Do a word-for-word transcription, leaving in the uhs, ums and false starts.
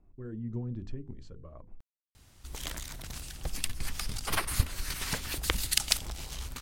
"Where are you going to take me?" said Bob.